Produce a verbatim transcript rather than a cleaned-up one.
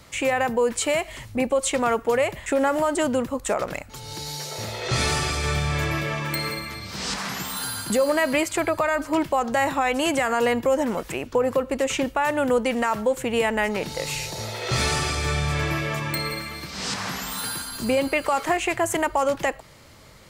শিয়ারা বলছে বিপদসীমার উপরে, সুনামগঞ্জেও দুর্ভোগ চরমে। যমুনায় ব্রিজ ছোট করার ভুল পদ্মায় হয়নি জানালেন প্রধানমন্ত্রী। পরিকল্পিত শিল্পায়ন ও নদীর নাব্য ফিরিয়ে আনার নির্দেশ। বিএনপির কথা, শেখ হাসিনা পদত্যাগ